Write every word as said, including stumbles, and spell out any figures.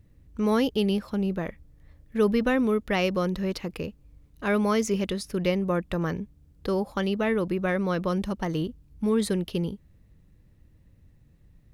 মই এনেই শনিবাৰ, ৰবিবাৰ মোৰ প্ৰায়ে বন্ধই থাকে আৰু মই যিহেতু ষ্টুডেণ্ট বৰ্তমান ত' শনিবাৰ ৰবিবাৰ মই বন্ধ পালেই মোৰ যোনখিনি